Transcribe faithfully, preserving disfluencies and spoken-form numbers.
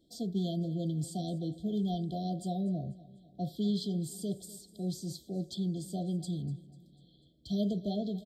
also be on the winning side by putting on God's armor. Ephesians six, verses fourteen to seventeen. Tie the belt of